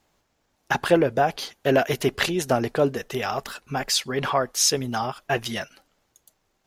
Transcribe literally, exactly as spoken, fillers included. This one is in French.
Après le bac, elle a été prise dans l'école de théâtre Max Reinhardt Seminar à Vienne.